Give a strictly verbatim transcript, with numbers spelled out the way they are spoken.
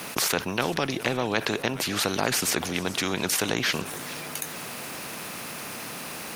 that nobody ever read the end-user license agreement during installation.